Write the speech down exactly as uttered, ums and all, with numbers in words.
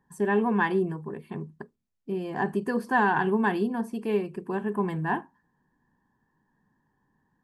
hacer algo marino, por ejemplo. Eh, ¿a ti te gusta algo marino así que, que puedas recomendar?